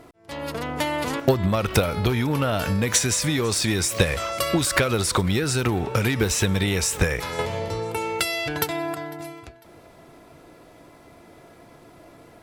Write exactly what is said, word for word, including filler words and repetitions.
Od marta do juna nek se svi osvijeste, u Skadarskom jezeru ribe se mrijeste.